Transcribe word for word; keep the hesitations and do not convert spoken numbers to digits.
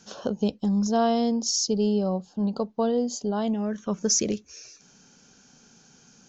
The ancient city of Nicopolis lay north of the city.